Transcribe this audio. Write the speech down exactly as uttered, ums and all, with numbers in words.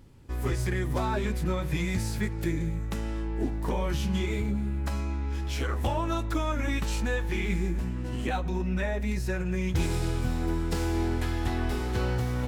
Визрівають нові світи у кожній, червоно-коричневі, яблуневій зернині.